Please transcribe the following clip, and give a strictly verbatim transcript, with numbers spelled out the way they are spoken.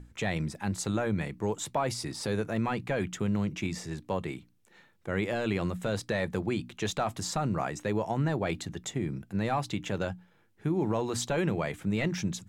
James and Salome brought spices so that they might go to anoint Jesus' body. Very early on the first day of the week, just after sunrise, they were on their way to the tomb, and they asked each other, "Who will roll the stone away from the entrance of